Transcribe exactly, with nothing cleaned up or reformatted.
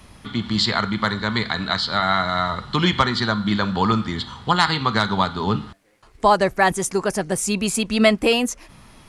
P P C R B pa rin kami and as uh, tuloy pa rin silang bilang volunteers, wala kayong magagawa doon. Father Francis Lucas of the C B C P maintains